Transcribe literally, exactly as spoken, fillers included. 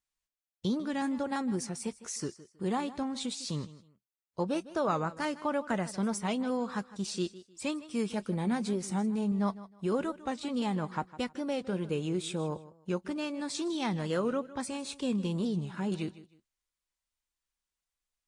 イングランド南部サセックス、ブライトン出身。オベットは若い頃からその才能を発揮し、せんきゅうひゃくななじゅうさんねんのヨーロッパジュニアのはっぴゃくメートルで優勝、翌年のシニアのヨーロッパ選手権でにいに入る。